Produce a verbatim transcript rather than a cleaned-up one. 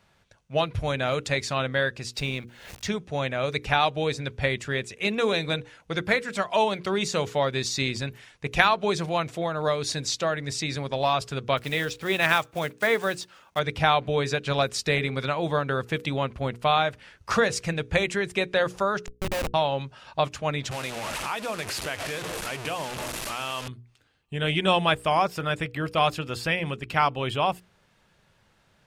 one point oh takes on America's team two point oh, the Cowboys and the Patriots in New England, where the Patriots are oh and three so far this season. The Cowboys have won four in a row since starting the season with a loss to the Buccaneers. Three and a half point favorites are the Cowboys at Gillette Stadium with an over-under of fifty-one point five. Chris, can the Patriots get their first win at home of twenty twenty-one? I don't expect it. I don't. Um, you know, you know my thoughts, and I think your thoughts are the same with the Cowboys off.